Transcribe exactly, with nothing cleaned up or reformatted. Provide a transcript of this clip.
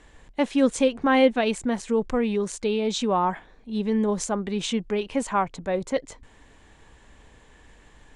If you'll take my advice, Miss Roper, you'll stay as you are, even though somebody should break his heart about it.